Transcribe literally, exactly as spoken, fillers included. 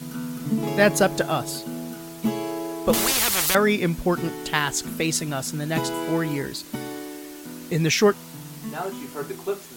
That's up to us. But we have a very important task facing us in the next four years. In the short... Now that you've heard the clips...